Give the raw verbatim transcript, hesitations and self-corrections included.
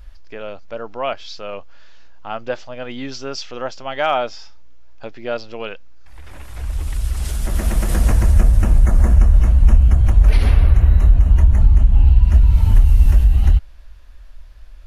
get a better brush. So I'm definitely going to use this for the rest of my guys. Hope you guys enjoyed it.